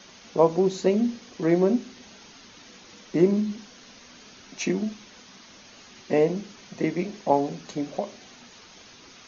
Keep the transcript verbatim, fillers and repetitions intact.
Babu Singh, Raymond, Lim Chew, and David Ong Kim Huat.